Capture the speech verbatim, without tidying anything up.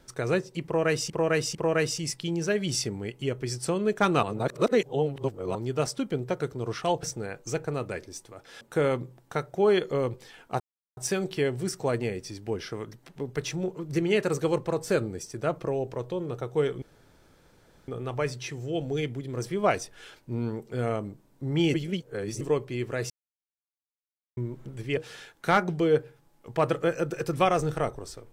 сказать и про Россию, про Россию, про российские независимые и оппозиционные каналы. Он недоступен, так как нарушал местное законодательство. К какой э, оценке вы склоняетесь больше? Почему? Для меня это разговор про ценности, да, про, про то, на какой, на базе чего мы будем развивать э, мир в Европе и в России. Две, как бы под, это, это два разных ракурса.